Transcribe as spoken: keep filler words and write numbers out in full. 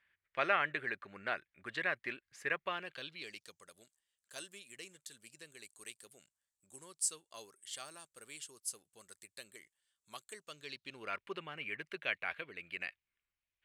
பல ஆண்டுகளுக்கு முன்னால் குஜராத்தில் சிறப்பான கல்வி அளிக்கப்படவும், கல்வி இடைநிற்றல் விகிதங்களை குறைக்கவும் குணோத்சவ் அவுர் ஷாலா பிரவேஷோத்சவ் போன்ற திட்டங்கள் மக்கள் பங்களிப்பின் ஒரு அற்புதமான எடுத்துக்காட்டாக விளங்கின.